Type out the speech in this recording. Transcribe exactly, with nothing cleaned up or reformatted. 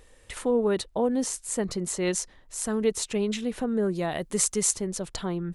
Forward, honest sentences sounded strangely familiar at this distance of time.